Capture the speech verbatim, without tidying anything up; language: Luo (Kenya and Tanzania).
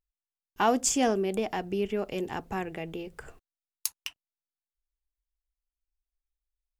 Auchiel mede abiriyo en apar gadek.